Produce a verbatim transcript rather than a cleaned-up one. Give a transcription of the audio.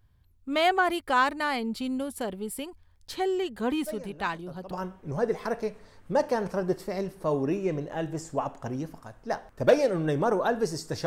મેં મારી કારના એન્જિનનું સર્વિસિંગ છેલ્લી ઘડી સુધી ટાળ્યું હતું. طبعاً إنه هذه الحركة ما كانت ردة فعل فورية من ألفيس وعبقرية فقط، لا، تبين إنه نيمار وألفيس استشاروا